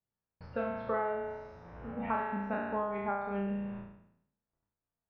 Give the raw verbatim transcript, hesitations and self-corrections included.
stones for us. We had a consent form we'd have to